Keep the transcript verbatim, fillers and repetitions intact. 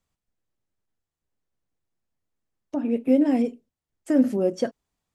哇，原原来政府的教